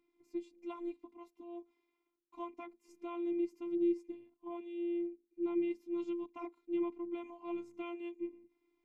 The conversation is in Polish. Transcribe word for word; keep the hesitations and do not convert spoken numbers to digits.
W sensie dla nich po prostu kontakt zdalny miejscowy nie istnieje. Oni na miejscu na żywo tak, nie ma problemu, ale zdalnie...